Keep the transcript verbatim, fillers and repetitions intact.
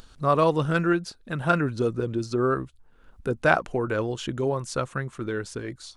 Not all the hundreds and hundreds of them deserve that that poor devil should go on suffering for their sakes.